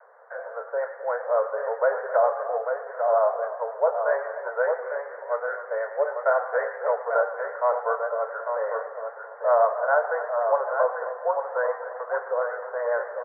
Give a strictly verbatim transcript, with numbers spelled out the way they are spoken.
And from the standpoint of they obey the gospel, obey the gospel, and so what things do they think to understand? What is foundational for that new convert to understand? Um, and I think one of the most important things for them to understand